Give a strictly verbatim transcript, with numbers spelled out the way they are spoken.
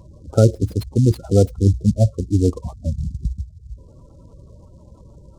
Heute ist das Bundesarbeitsgericht dem Erfurt übergeordnet.